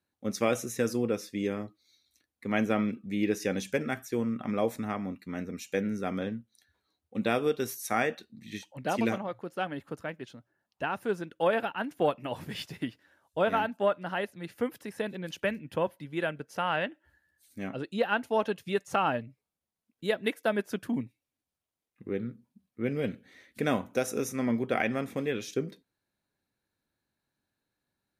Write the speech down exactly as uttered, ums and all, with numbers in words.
Und zwar ist es ja so, dass wir gemeinsam wie jedes Jahr eine Spendenaktion am Laufen haben und gemeinsam Spenden sammeln. Und da wird es Zeit... Und da Ziele muss man noch kurz sagen, wenn ich kurz reingehe, dafür sind eure Antworten auch wichtig. Eure ja. Antworten heißen nämlich fünfzig Cent in den Spendentopf, die wir dann bezahlen. Ja. Also ihr antwortet, wir zahlen. Ihr habt nichts damit zu tun. Win, win, win. Genau, das ist nochmal ein guter Einwand von dir, das stimmt.